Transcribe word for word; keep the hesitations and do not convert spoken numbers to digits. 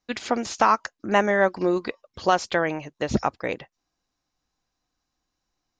from stock Memorimoog Plus during this upgrade.